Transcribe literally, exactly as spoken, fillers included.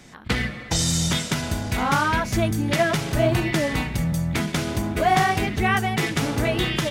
Oh, shake it up, baby. Well, you're driving me crazy.